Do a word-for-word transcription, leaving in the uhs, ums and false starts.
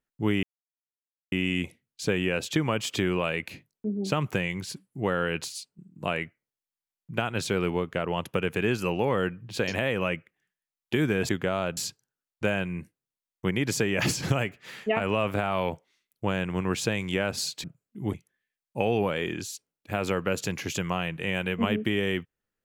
we say yes too much to like mm-hmm. some things where it's like not necessarily what God wants, but if it is the Lord saying, hey, like do this to God's, then we need to say yes. Like yeah. I love how when when we're saying yes to, we always has our best interest in mind, and it mm-hmm. might be a